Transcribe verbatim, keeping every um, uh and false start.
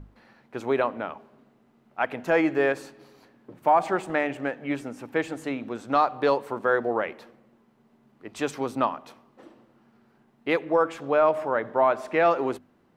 because we don't know. I can tell you this, phosphorus management using sufficiency was not built for variable rate. It just was not. It works well for a broad scale. It was